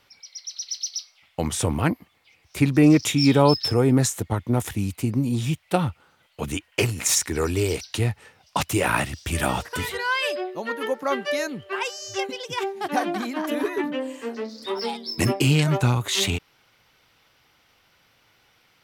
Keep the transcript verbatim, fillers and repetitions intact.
Om sommeren tilbringer Tyra og Troy mesteparten av fritiden i hytta, og de elsker å leke at de er pirater. Troy! Nå må du gå planken! Nei, jeg vil ikke! Det er din tur! Men en dag skjer